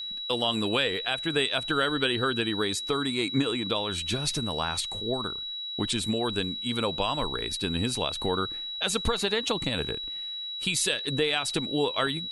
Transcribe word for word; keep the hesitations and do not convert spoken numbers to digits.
along the way. After they, after everybody heard that he raised thirty-eight million dollars just in the last quarter, which is more than even Obama raised in his last quarter as a presidential candidate. He said, they asked him, well, are you